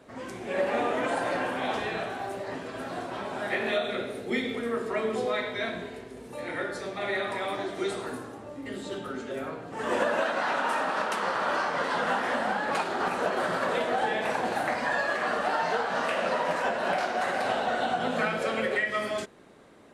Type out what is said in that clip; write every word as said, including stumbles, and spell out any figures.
And the other week we were froze like that, and I heard somebody out the audience whisper, his zipper's down.